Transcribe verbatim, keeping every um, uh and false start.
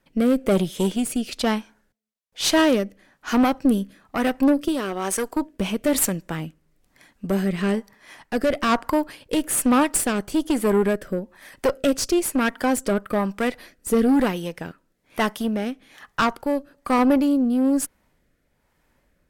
नए तरीके ही सीख जाएं। शायद हम अपनी और अपनों की आवाज़ों को बेहतर सुन पाएं। बहरहाल, अगर आपको एक स्मार्ट साथी की ज़रूरत हो तो H T Smartcast dot com पर ज़रूर आइएगा, ताकि मैं आपको कॉमेडी, न्यूज़